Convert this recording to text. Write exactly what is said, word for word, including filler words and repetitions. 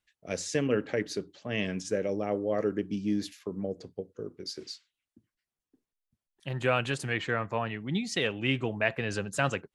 uh, similar types of plans that allow water to be used for multiple purposes. And John, just to make sure I'm following you, when you say a legal mechanism, it sounds like